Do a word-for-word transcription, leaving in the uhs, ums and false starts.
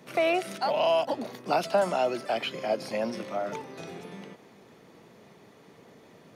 face. Oh. Oh. Last time I was actually at Zanzibar.